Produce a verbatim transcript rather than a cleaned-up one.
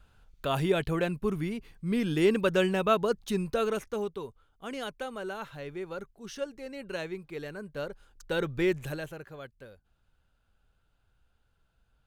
काही आठवड्यांपूर्वी मी लेन बदलण्याबाबत चिंताग्रस्त होतो आणि आता मला हायवेवर कुशलतेनी ड्रायव्हिंग केल्यानंतर तरबेज झाल्यासारखं वाटतं!